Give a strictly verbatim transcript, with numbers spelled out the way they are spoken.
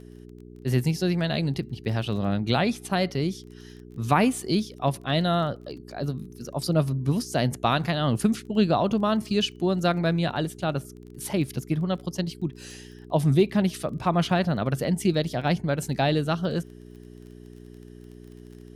Ist jetzt nicht so, dass ich meinen eigenen Tipp nicht beherrsche, sondern gleichzeitig weiß ich auf einer, also auf so einer Bewusstseinsbahn, keine Ahnung, fünfspurige Autobahn, vier Spuren sagen bei mir, alles klar, das ist safe, das geht hundertprozentig gut. Auf dem Weg kann ich ein paar Mal scheitern, aber das Endziel werde ich erreichen, weil das eine geile Sache ist.